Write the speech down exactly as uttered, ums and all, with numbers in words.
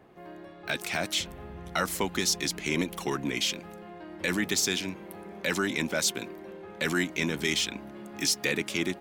At Catch, our focus is payment coordination. Every decision, every investment, every innovation is dedicated